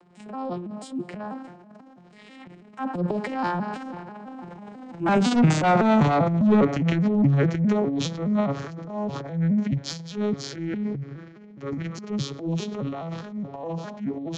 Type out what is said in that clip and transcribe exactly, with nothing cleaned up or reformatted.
Música, die Gewohnheit in der Osternacht auch einen Witz zu erzählen, damit das Osterlachen auch die